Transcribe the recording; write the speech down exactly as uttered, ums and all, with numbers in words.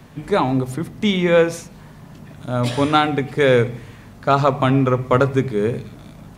அவங்க fifty years பொன்னாண்டுக்காக பண்ணுற படத்துக்கு